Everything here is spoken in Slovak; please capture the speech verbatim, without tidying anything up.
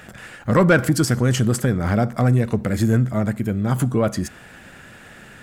Robert Fico sa konečne dostane na hrad, ale nie ako prezident, ale taký ten nafúkovací